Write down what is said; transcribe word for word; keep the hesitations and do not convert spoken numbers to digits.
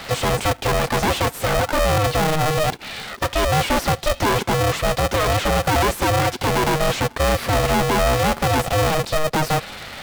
Esetszedtem meg az esetszámokat úgy azért. A kérdés az, hogy ki tart a húsvétot el, és amikor lesz egy nagy keveredés a külföldről bevonnak, vagy az innen kiutazó